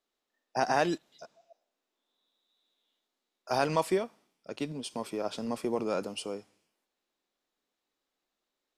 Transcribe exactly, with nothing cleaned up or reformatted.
هل هل مافيا؟ اكيد مش مافيا، عشان مافيا برضه اقدم شويه.